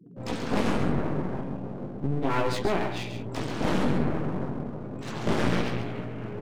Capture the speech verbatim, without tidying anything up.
Not a scratch.